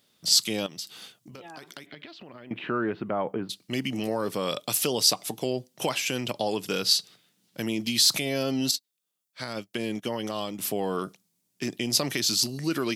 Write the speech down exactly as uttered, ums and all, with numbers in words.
scams. But yeah. I, I guess what I'm curious about is maybe more of a, a philosophical question to all of this. I mean, these scams have been going on for, in, in some cases, literally